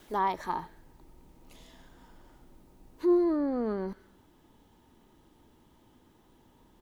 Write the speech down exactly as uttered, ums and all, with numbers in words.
ได้ค่ะอืม